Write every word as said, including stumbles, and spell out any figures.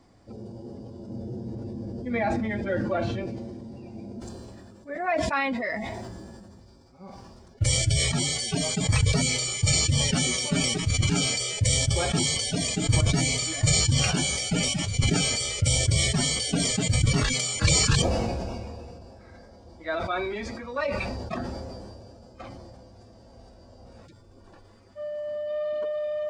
You may ask me your third question. Where do I find her? Oh. What? You gotta find the music of the lake.